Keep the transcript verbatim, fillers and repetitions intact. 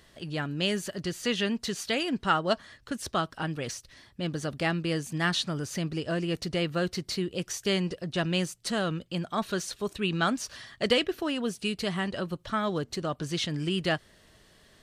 Jammeh's decision to stay in power could spark unrest. Members of Gambia's National Assembly earlier today voted to extend Jammeh's term in office for three months, a day before he was due to hand over power to the opposition leader.